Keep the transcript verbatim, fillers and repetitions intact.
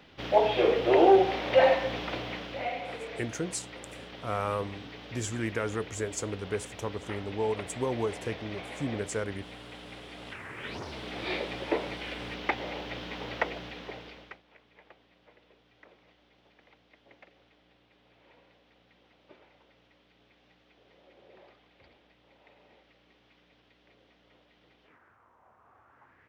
entrance. Um, this really does represent some of the best photography in the world. It's well worth taking a few minutes out of your